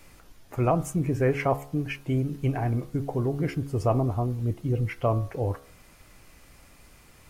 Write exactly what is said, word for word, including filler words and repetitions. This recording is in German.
Pflanzengesellschaften stehen in einem ökologischen Zusammenhang mit ihrem Standort.